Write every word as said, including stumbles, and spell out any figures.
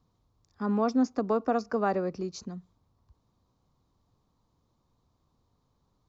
а можно с тобой поразговаривать лично